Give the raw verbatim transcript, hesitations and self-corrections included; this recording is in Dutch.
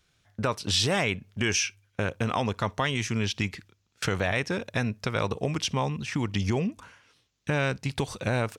dat zij dus uh, een ander campagnejournalistiek verwijten. En terwijl de ombudsman, Sjoerd de Jong, Uh, die toch uh,